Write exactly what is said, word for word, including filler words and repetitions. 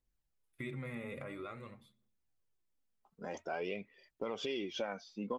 firme ayudándonos. Está bien, pero sí, o sea, sí